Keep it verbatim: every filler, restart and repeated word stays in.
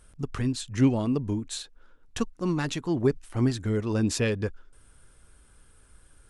The prince drew on the boots, took the magical whip from his girdle, and said,